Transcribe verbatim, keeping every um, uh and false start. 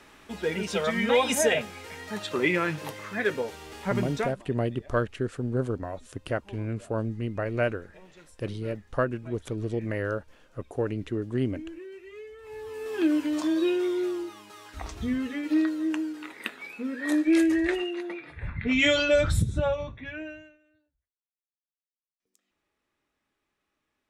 These are amazing! Actually, I'm incredible. A month after my departure from Rivermouth, the captain informed me by letter that he had parted with the little mare according to agreement. You look so good!